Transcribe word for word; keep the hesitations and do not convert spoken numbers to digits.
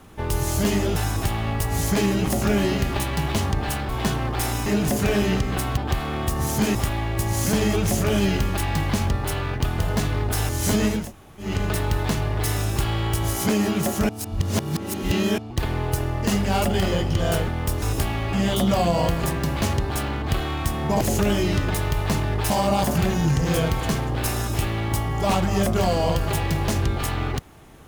Feel, feel free. Feel free. Feel, feel free. Feel free. Feel free. Inga regler, ingen lag. Var fri, bara frihet. Varje dag.